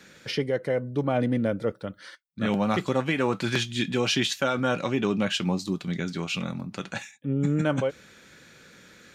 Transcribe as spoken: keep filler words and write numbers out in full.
Ességgel kell dumálni mindent rögtön. Nem. Jó van, akkor a videót is gyorsítsd fel, mert a videód meg sem mozdult, amíg ezt gyorsan elmondtad. Nem baj.